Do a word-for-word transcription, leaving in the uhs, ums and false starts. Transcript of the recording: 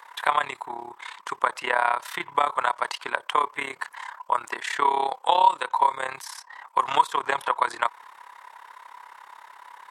kama ni kutupatia feedback on a particular topic on the show, all the comments or most of them tutakuwa zina